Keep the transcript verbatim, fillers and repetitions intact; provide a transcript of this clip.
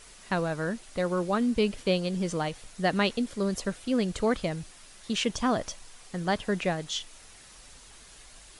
However, there were one big thing in his life that might influence her feeling toward him. He should tell it, and let her judge.